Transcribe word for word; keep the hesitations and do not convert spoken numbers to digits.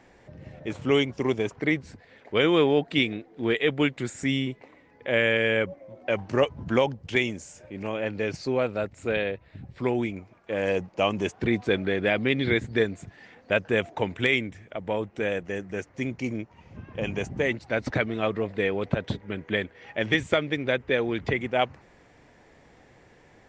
is flowing through the streets. When we're walking, we're able to see uh, a bro- blocked drains, you know, and the sewer that's uh, flowing uh, down the streets. And uh, there are many residents that have complained about uh, the, the stinking and the stench that's coming out of the water treatment plant. And this is something that uh, will take it up